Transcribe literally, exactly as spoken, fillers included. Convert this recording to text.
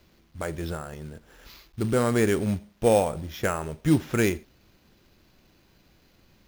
by design. Dobbiamo avere un po', diciamo, più fretta